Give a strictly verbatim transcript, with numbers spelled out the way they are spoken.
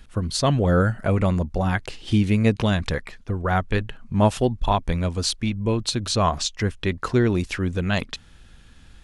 From somewhere out on the black, heaving Atlantic, the rapid, muffled popping of a speedboat's exhaust drifted clearly through the night.